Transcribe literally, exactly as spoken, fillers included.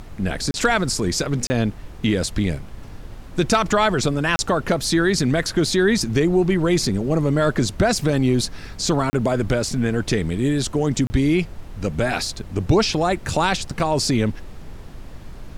next. It's Travis Lee, seven ten E S P N. The top drivers on the NASCAR Cup Series and Mexico Series, they will be racing at one of America's best venues, surrounded by the best in entertainment. It is going to be the best. The Busch Light Clash at the Coliseum.